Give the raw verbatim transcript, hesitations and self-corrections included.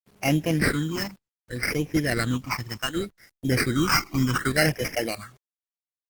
En temps d'un dia, el seu fidel amic i secretari decideix investigar aquesta dona.